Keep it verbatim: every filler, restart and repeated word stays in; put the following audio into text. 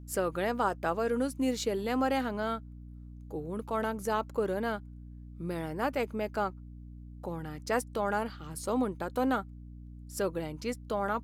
सगळें वातावरणूच निर्शेल्लें मरे हांगां. कोण कोणाक जाप करना, मेळनात एकामेकांक, कोणाच्याच तोंडार हांसो म्हणटा तो ना. सगळ्यांचींच तोंडां